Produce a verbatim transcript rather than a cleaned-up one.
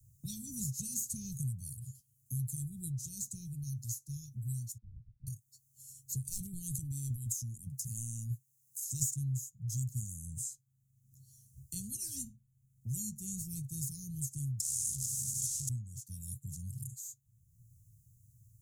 Now, we was just talking about it, okay? We were just talking about the Stop Breach Act. So everyone can be able to obtain systems, G P Us. And when I read things like this, I almost think, I do wish that act was in place.